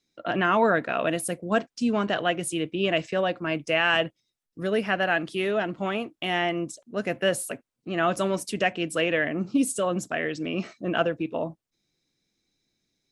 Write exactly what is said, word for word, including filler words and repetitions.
an hour ago. And it's like, what do you want that legacy to be? And I feel like my dad really had that on cue, on point. And look at this, like, you know, it's almost two decades later and he still inspires me and other people.